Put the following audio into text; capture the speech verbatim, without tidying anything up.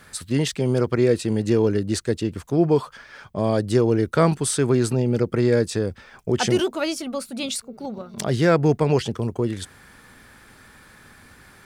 студенческими мероприятиями, делали дискотеки в клубах, делали кампусы, выездные мероприятия. Очень... А ты руководитель был студенческого клуба? Я был помощником руководителя.